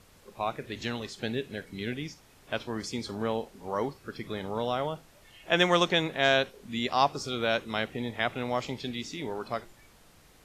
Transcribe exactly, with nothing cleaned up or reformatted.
pocket. They generally spend it in their communities. That's where we've seen some real growth, particularly in rural Iowa. And then we're looking at the opposite of that, in my opinion, happening in Washington, D C, where we're talking